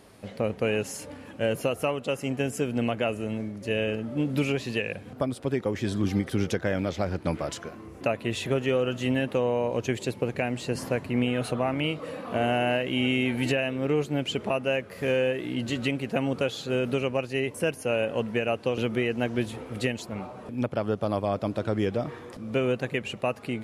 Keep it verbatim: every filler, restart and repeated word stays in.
To, to jest ca, cały czas intensywny magazyn, gdzie dużo się dzieje. Pan spotykał się z ludźmi, którzy czekają na szlachetną paczkę? Tak, jeśli chodzi o rodziny, to oczywiście spotykałem się z takimi osobami e, i widziałem różny przypadek e, i d- dzięki temu też dużo bardziej serce odbiera to, żeby jednak być wdzięcznym. Naprawdę panowała tam taka bieda? Były takie przypadki,